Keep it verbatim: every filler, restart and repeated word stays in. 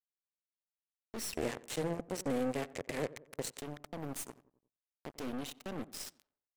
This reaction was named after Erik Christian Clemmensen, a Danish chemist.